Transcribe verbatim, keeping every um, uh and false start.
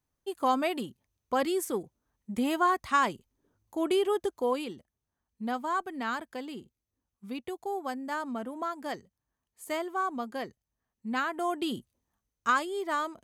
comedy, Parisu, Deiva થાઈ, કુડીરુધ કોયિલ, નવાબ નારકલી, વીટુકુ વંદા મરુમાગલ, સેલ્વા મગલ, નાડોડી, આયીરામ